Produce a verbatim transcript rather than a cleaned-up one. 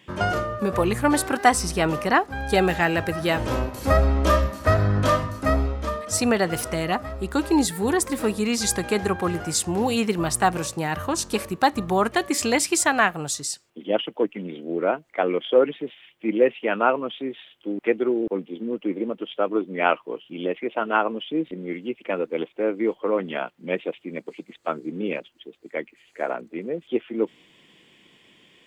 Με πολύχρωμες προτάσεις για μικρά και μεγάλα παιδιά. Σήμερα Δευτέρα, η κόκκινη σβούρα στριφογυρίζει στο Κέντρο Πολιτισμού Ίδρυμα Σταύρος Νιάρχος και χτυπά την πόρτα της Λέσχης Ανάγνωσης. Γεια σου κόκκινη σβούρα, καλώς όρισες στη Λέσχη Ανάγνωσης του Κέντρου Πολιτισμού του Ιδρύματος Σταύρος Νιάρχος. Οι Λέσχες Ανάγνωσης δημιουργήθηκαν τα τελευταία δύο χρόνια μέσα στην εποχή της πανδημίας, ουσιαστικά και στις καραντίνες, και φιλοξενούν